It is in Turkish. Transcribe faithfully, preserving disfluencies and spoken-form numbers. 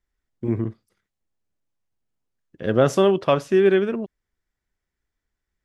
Hı hı. E ben sana bu tavsiye verebilirim.